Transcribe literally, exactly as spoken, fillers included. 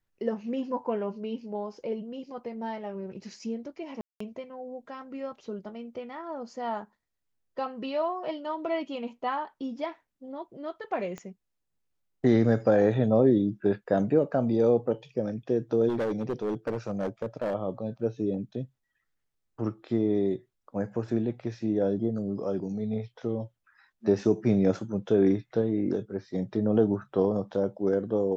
los mismos con los mismos, el mismo tema de la... Yo siento que realmente no hubo cambio de absolutamente nada, o sea, cambió el nombre de quien está y ya, ¿no, no te parece? Sí, me parece, ¿no? Y pues cambio, ha cambiado prácticamente todo el gabinete, todo el personal que ha trabajado con el presidente, porque ¿cómo es posible que si alguien o algún ministro dé su opinión, su punto de vista y el presidente no le gustó, no está de acuerdo